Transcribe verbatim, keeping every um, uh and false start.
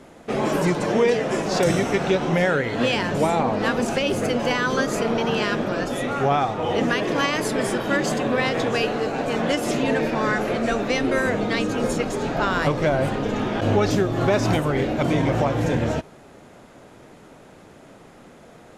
You quit so you could get married? Yes. Wow. I was based in Dallas and Minneapolis. Wow. And my class was the first to graduate in this uniform in November of nineteen sixty-five. Okay. What's your best memory of being a flight attendant?